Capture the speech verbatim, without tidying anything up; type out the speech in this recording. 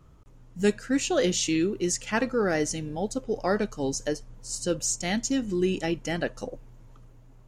The crucial issue is categorizing multiple articles as substantively identical.